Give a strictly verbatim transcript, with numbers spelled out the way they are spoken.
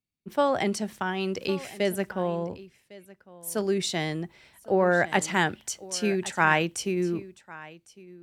and to find a physical solution or attempt to try to